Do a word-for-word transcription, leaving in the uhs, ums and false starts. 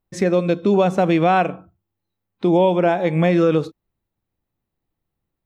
donde tú vas a avivar tu obra en medio de los